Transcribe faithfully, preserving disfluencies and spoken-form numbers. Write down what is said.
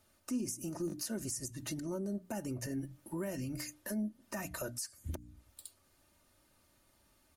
These include services between London Paddington, Reading and Didcot.